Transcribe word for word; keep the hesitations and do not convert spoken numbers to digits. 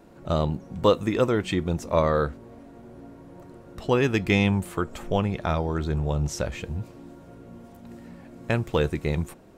Um, but the other achievements are play the game for twenty hours in one session, and play the game